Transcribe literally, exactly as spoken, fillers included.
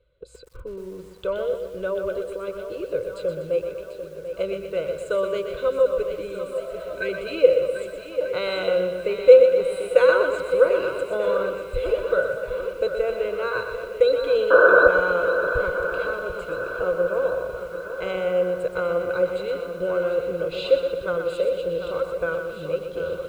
who don't know what it's like either to make anything. So they come up with these ideas and they think it sounds great on paper, but then they're not thinking about the practicality of it all. And um, I did want to, you know, shift the conversation and talk about making